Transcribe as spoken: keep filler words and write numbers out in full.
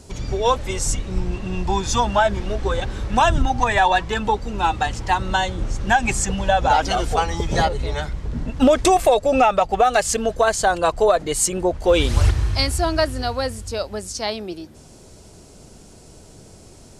ku office mbuzo mwami mugoya mwami mugoya wadembo kungamba ntamanyi nange simulaba ate bifananyi byabirina mutufu okungamba kubanga simukwasangako wadde single coin ensonga zino bwe zityo bwe zikyayimiridde